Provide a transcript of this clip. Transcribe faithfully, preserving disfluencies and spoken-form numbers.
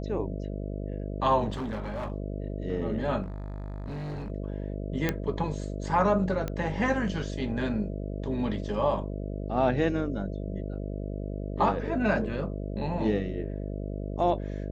작죠, 엄청. 예. 아 엄청 작아요? 예. 그러면 음 이게 보통 사람들한테 해를 줄 수 있는 동물이죠? 아 해는 안 줍니다. 아 예. 해는 안 줘요? 음. 예예. 어